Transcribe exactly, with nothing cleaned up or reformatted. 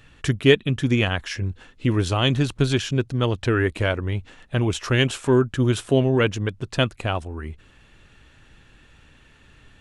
To get into the action, he resigned his position at the military academy and was transferred to his former regiment, the tenth Cavalry.